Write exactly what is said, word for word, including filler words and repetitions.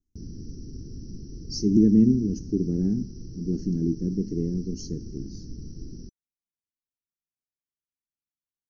Seguidament les corbarà amb la finalitat de crear dos cercles.